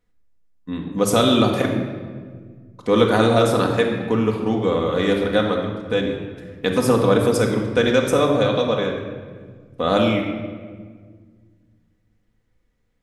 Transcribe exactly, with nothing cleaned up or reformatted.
مم. بس هل هتحب، كنت اقول لك هل اصلا هتحب كل خروجه هي خارجه مع الجروب التاني؟ يعني انت اصلا تبقى عارف مثلا الجروب التاني ده بسبب هيعتبر يعني، فهل